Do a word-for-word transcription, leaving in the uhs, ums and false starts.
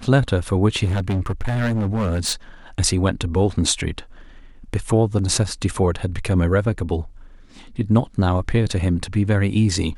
letter for which he had been preparing the words as he went to Bolton Street, before the necessity for it had become irrevocable, did not now appear to him to be very easy,